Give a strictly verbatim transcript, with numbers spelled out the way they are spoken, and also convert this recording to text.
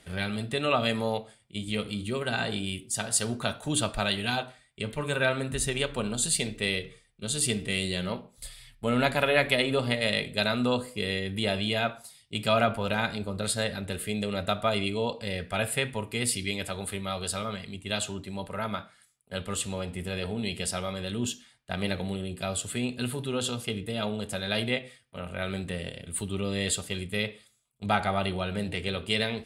Realmente no la vemos y, y llora y ¿sabes? Se busca excusas para llorar y es porque realmente ese día pues no se siente, no se siente ella, ¿no? Bueno, una carrera que ha ido eh, ganando eh, día a día y que ahora podrá encontrarse ante el fin de una etapa y digo, eh, parece porque si bien está confirmado que Sálvame emitirá su último programa el próximo veintitrés de junio y que Sálvame de Luz también ha comunicado su fin, el futuro de Socialité aún está en el aire. Bueno, realmente el futuro de Socialité va a acabar igualmente que lo quieran.